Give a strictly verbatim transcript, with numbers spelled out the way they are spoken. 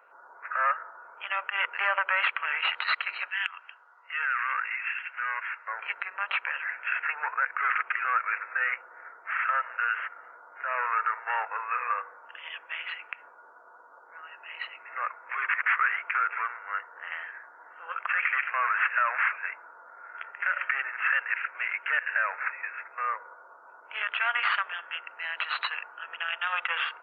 Huh? You know, the other bass player, you should just kick him out. Yeah, right, he's just an arsehole. He'd be much better. Just think what that group would be like with me, Sanders, Nolan and Walter Lua. Yeah, amazing. Really amazing. Like, we'd be pretty good, wouldn't we? Yeah. Well, particularly if I was healthy. That'd be an incentive for me to get healthy as well. Yeah, Johnny somehow manages to, I mean, I know he does